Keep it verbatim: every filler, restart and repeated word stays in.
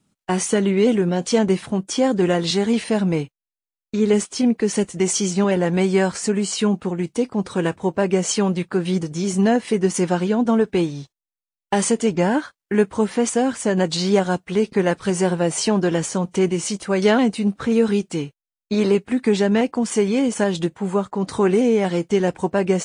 a salué le maintien des frontières de l'Algérie fermées. Il estime que cette décision est la meilleure solution pour lutter contre la propagation du Covid dix-neuf et de ses variants dans le pays. À cet égard, le professeur Sanadji a rappelé que la préservation de la santé des citoyens est une priorité. Il est plus que jamais conseillé et sage de pouvoir contrôler et arrêter la propagation